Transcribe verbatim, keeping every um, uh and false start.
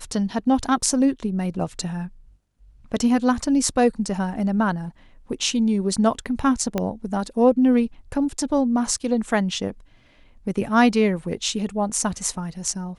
Afton had not absolutely made love to her, but he had latterly spoken to her in a manner which she knew was not compatible with that ordinary, comfortable masculine friendship with the idea of which she had once satisfied herself.